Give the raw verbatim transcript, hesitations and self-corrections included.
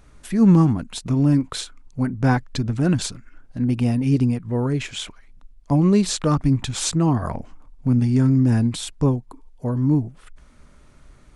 A few moments the lynx went back to the venison and began eating it voraciously, only stopping to snarl when the young men spoke or moved.